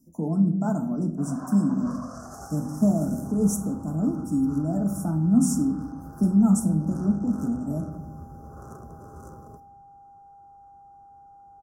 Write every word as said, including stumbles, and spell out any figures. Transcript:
con parole positive, perché queste parole killer fanno sì che il nostro interlocutore